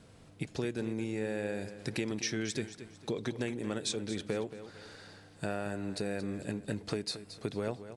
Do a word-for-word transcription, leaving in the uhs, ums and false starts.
He played in the uh, the game on Tuesday, got a good ninety minutes under his belt, and um, and, and played played well.